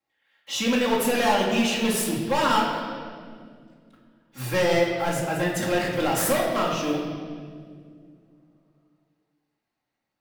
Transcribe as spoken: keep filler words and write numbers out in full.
שאם אני רוצה להרגיש מסופק, ואז, אז אני צריך ללכת ולעשות משהו,